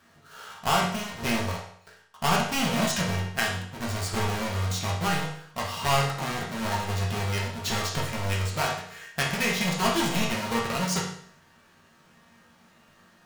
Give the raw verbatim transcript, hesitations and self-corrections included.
Aarti Deva. Aarti used to be, and this is her own words, not mine, a hardcore non-vegetarian just a few years back. And today she is not just vegan but runs a